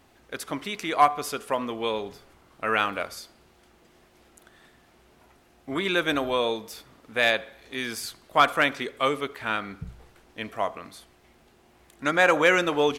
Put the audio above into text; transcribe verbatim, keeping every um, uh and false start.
It's completely opposite from the world around us. We live in a world that is, quite frankly, overcome in problems. No matter where in the world